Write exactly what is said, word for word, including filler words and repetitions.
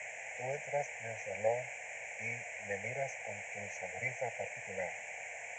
Tú entras en el salón y me miras con tu sonrisa particular.